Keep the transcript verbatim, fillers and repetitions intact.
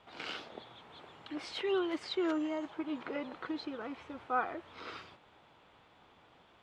That's true, that's true. He had a pretty good, cushy life so far.